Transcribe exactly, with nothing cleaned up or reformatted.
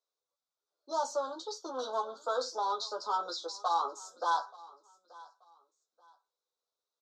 Yeah, so interestingly, when we first launched Autonomous Response, that